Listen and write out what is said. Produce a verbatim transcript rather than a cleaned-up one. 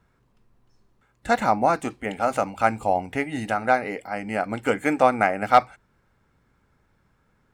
ถ้าถามว่าจุดเปลี่ยนครั้งสำคัญของเทคโนโลยีทางด้าน เอ ไอ เนี่ยมันเกิดขึ้นตอนไหนนะครับ